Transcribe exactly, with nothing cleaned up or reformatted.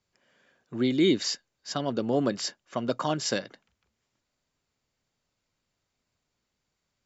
relives some of the moments from the concert.